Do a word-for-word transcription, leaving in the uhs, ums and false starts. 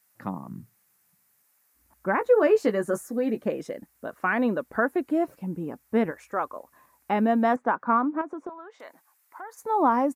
com. Graduation is a sweet occasion, but finding the perfect gift can be a bitter struggle. M M S dot com has a solution. Personalized